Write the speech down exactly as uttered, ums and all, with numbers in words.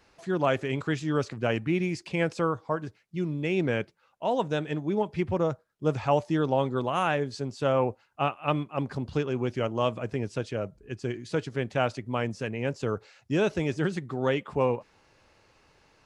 your life. It increases your risk of diabetes, cancer, heart, you name it, all of them. And we want people to live healthier, longer lives. And so uh, I'm, I'm completely with you. I love, I think it's such a, it's a, such a fantastic mindset and answer. The other thing is there's a great quote